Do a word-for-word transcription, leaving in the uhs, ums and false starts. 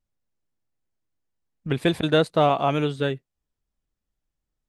بالفلفل ده يا اسطى اعمله ازاي؟